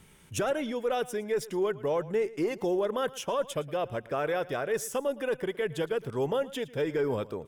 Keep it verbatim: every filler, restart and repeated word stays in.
જ્યારે યુવરાજ સિંહે સ્ટુઅર્ટ બ્રોડને એક ઓવરમાં છ છગ્ગા ફટકાર્યા ત્યારે સમગ્ર ક્રિકેટ જગત રોમાંચિત થઈ ગયું હતું.